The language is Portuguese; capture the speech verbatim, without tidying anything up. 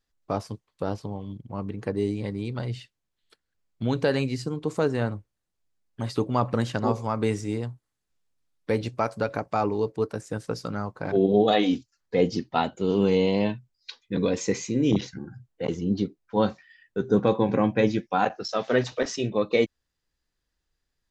Faço, faço um- uma brincadeirinha ali, mas muito além disso eu não tô fazendo. Mas tô com uma prancha nova, Pô, uma B Z. Pé de pato da Capa-Lua, pô, tá sensacional, cara. pô, aí, pé de pato é. O negócio é sinistro, mano. Pezinho de. Pô, eu tô pra comprar um pé de pato só pra, tipo assim, qualquer